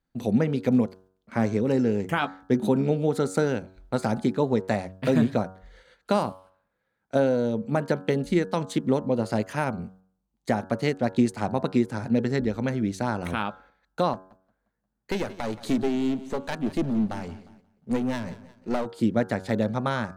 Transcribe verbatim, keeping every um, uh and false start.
ผมไม่มีกำหนดหาเหวอะไรเลยเป็นคนโง่ๆเซ่อๆภาษาอังกฤษก็ห่วยแตกเรื่องนี้ก่อนก็เอ่อมันจำเป็นที่จะต้องชิปรถมอเตอร์ไซค์ข้ามจากประเทศปากีสถานเพราะปากีสถานในประเทศเดียวเขาไม่ให้วีซ่าเราก็ก็อยากไปขี่ไปโฟกัสอยู่ที่มุมไบง่ายๆเราขี่มาจากชายแดนพม่า